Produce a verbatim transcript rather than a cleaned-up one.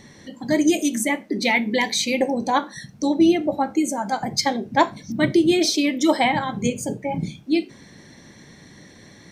अगर ये exact jet black shade होता तो भी ये बहुत ही ज़्यादा अच्छा लगता, बट ये शेड जो है आप देख सकते हैं ये